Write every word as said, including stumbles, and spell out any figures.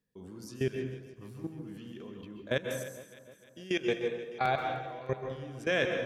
Vous irez, vous, V O U S, irez, I R E Z.